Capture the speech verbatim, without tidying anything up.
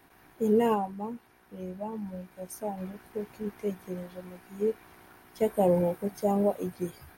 inama reba mu gasanduku k'ibitekerezo mu gihe cy'akaruhuko cyangwa igihe